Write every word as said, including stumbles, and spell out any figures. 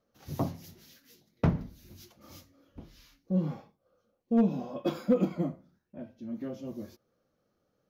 Oh. Oh. Eh, ci manca solo questo.